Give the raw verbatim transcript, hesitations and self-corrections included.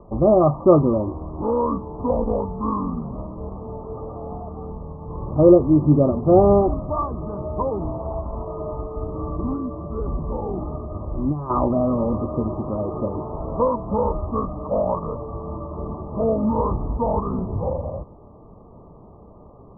They are struggling. Hey, look, you can get up there. Now they're all disintegrating.